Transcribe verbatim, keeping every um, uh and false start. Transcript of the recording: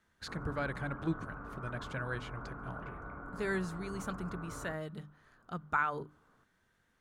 can provide a kind of blueprint for the next generation of technology. There is really something to be said about